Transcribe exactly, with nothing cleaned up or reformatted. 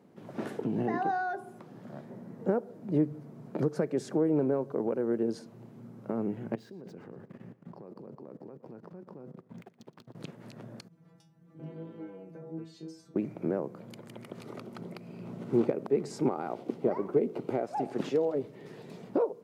Fellows. Up, you looks like you're squirting the milk or whatever it is. Um, I assume it's a her. Glug, glug, glug, glug, glug, glug, glug. Mm, delicious sweet milk. You got a big smile. You have a great capacity for joy.